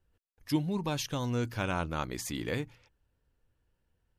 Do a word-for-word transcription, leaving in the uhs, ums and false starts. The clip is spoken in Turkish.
Cumhurbaşkanlığı kararnamesiyle